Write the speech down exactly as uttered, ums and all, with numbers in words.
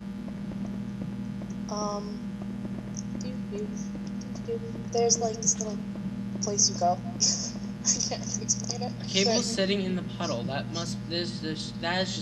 Um, there's like this little place you go. I can't explain it. A cable sitting in the puddle. That must. This. This. That is just.